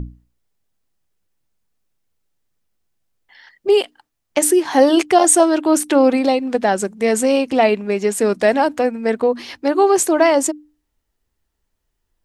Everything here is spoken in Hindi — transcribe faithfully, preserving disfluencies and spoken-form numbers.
नहीं, ऐसी हल्का सा मेरे को स्टोरी लाइन बता सकते हैं, ऐसे एक लाइन में जैसे होता है ना, तो मेरे को मेरे को बस थोड़ा ऐसे